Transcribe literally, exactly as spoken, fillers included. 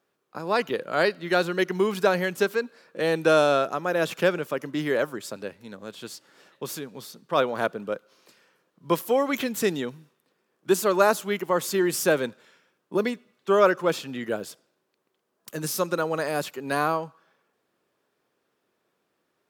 I like it, all right? You guys are making moves down here in Tiffin, and uh, I might ask Kevin if I can be here every Sunday. You know, that's just, we'll see. We'll see. Probably won't happen, but before we continue, this is our last week of our Series seven. Let me throw out a question to you guys, and this is something I want to ask now